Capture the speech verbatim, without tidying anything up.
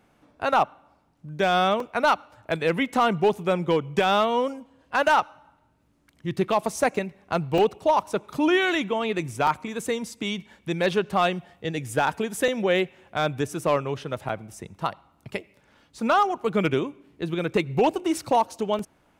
and up, down and up. And every time both of them go down and up, you take off a second, and both clocks are clearly going at exactly the same speed. They measure time in exactly the same way, and this is our notion of having the same time. Okay? So now what we're going to do is we're going to take both of these clocks to one side.